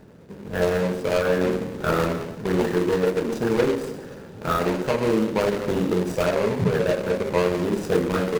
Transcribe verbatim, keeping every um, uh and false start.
And so um, when you do there for two weeks, um, probably won't be in Salem where that megaphone is, so you won't get